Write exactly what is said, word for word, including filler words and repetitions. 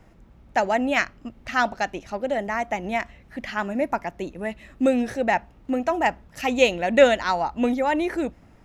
แต่ว่าเนี่ยทางปกติเขาก็เดินได้แต่เนี่ยคือทางมันไม่ปกติเว้ยมึงคือแบบมึงต้องแบบเขย่งแล้วเดินเอาอ่ะมึงคิดว่านี่คือ